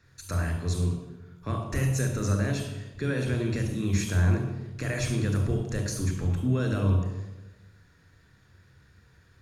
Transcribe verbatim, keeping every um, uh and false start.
Találkozunk. Ha tetszett az adás, kövess bennünket Instán, keresd minket a poptextus pont hu oldalon,